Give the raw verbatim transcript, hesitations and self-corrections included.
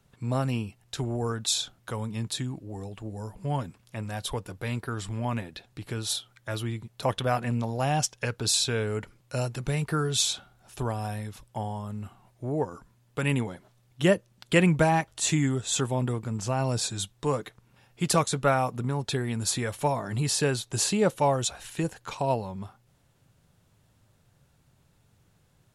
money towards going into World War One. And that's what the bankers wanted, because as we talked about in the last episode, uh, the bankers thrive on war. But anyway, get getting back to Servando Gonzalez's book, he talks about the military and the C F R, and he says the C F R's fifth column